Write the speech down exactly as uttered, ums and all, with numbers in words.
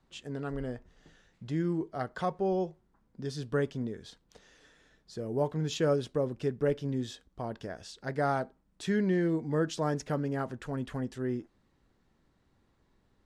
and then I'm going to do a couple. This is breaking news. So welcome to the show. This is Brovo Kid, breaking news podcast. I got two new merch lines coming out for twenty twenty-three.